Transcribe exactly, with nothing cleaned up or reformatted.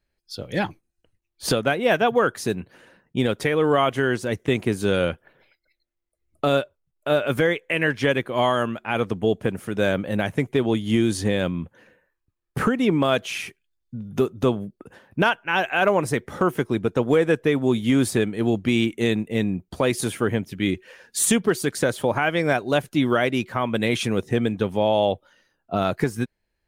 So, yeah. So that, yeah, that works. And, you know, Taylor Rogers, I think, is a, a, a very energetic arm out of the bullpen for them. And I think they will use him pretty much the, the, not, I, I don't want to say perfectly, but the way that they will use him, it will be in, in places for him to be super successful, having that lefty righty combination with him and Duvall. Uh, cause the,